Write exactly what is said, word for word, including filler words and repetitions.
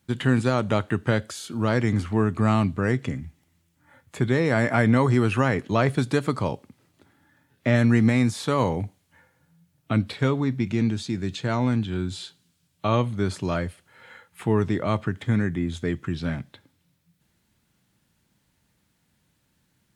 It turns out Doctor Peck's writings were groundbreaking. Today, I, I know he was right. Life is difficult and remains so until we begin to see the challenges of this life for the opportunities they present.